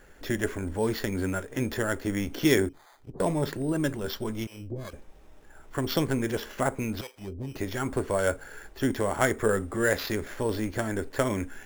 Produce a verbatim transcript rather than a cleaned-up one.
two different voicings and that interactive E Q, it's almost limitless what you can get. From something that just fattens up your vintage amplifier through to a hyper-aggressive, fuzzy kind of tone,